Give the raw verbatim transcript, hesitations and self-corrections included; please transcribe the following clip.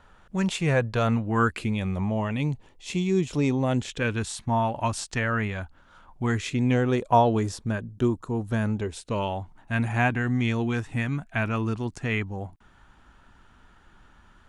When she had done working in the morning, she usually lunched at a small osteria, where she nearly always met Duco van der Staal, and had her meal with him at a little table.